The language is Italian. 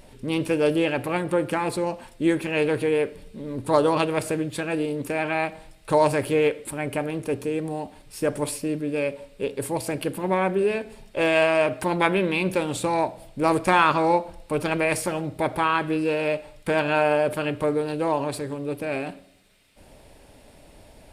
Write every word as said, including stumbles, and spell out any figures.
niente da dire, però in quel caso io credo che mh, qualora dovesse vincere l'Inter, cosa che francamente temo sia possibile e, e forse anche probabile, eh, probabilmente, non so, Lautaro potrebbe essere un papabile per, per il pallone d'oro, secondo te?